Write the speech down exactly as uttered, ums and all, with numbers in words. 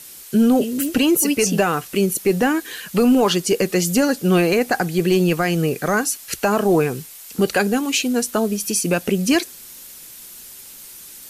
Ну, Или в принципе, уйти. да, в принципе, да, вы можете это сделать, но это объявление войны. Раз. Второе. Вот когда мужчина стал вести себя придирчиво,